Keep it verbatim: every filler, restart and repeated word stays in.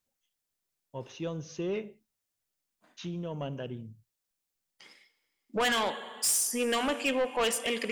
Opción C, chino mandarín. Bueno, si no me equivoco, es el